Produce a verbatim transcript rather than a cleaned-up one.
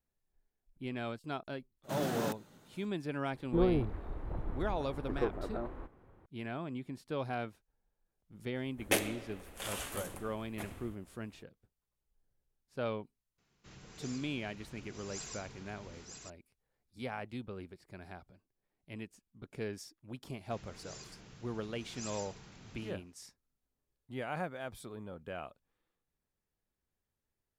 You know, it's not like, oh, well, humans interacting with, we're all over the map too. You know, and you can still have varying degrees of, of right. growing and improving friendship. So, to me, I just think it relates back in that way that like, yeah, I do believe it's gonna happen. And it's because we can't help ourselves. We're relational beings. Yeah, yeah I have absolutely no doubt.